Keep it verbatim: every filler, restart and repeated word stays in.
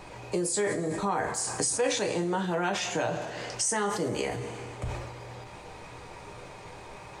in certain parts, especially in Maharashtra, South India.